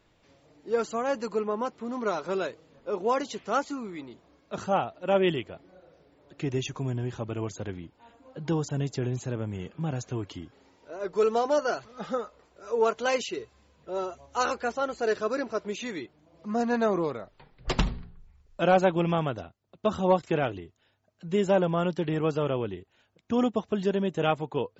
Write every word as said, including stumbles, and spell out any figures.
یو سړی د ګل محمد په نوم راغلی غواړي چې تاسو وویني. ښه راویلېږه. کېدای شي کومه نوې خبره ورسره وي. د اوسنۍ څېړنې سره به مې مرسته وکړي. ګل محمده ورتلی شي. هغه کسانو سره خبرې هم ختمې شوي. مننه وروره. راځه ګل محمده په ښه وخت کې راغلې. دې ظالمانو ته ډېر وځورولې. ټولو په خپل جرم اعتراف وکړو